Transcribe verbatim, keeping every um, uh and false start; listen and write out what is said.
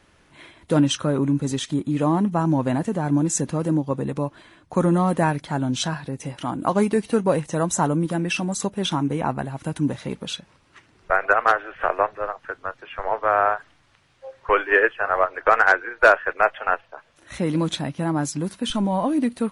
دانشگاه علوم پزشکی ایران و معاونت درمان ستاد مقابله با کرونا در کلان شهر تهران. آقای دکتر با احترام سلام میگم به شما، صبح شنبه اول هفتهتون بخیر باشه. بنده هم عرض سلام دارم خدمت شما و کلیه شنوندگان عزیز، در خدمتتون هستم. خیلی متشکرم از لطف شما. آقای دکتر